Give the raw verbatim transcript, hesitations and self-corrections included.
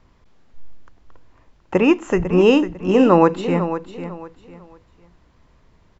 тридцать дней и ночи